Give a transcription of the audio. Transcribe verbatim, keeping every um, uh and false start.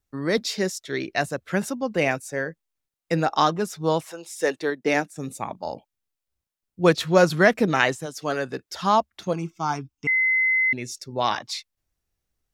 rich history as a principal dancer in the August Wilson Center Dance Ensemble, which was recognized as one of the top twenty-five dances to watch.